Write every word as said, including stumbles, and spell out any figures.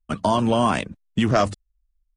Online, you have to